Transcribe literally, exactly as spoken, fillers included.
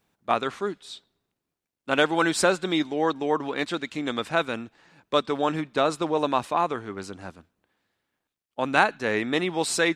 By their fruits. Not everyone who says to me, Lord, Lord, will enter the kingdom of heaven, but the one who does the will of my Father who is in heaven. On that day, many will say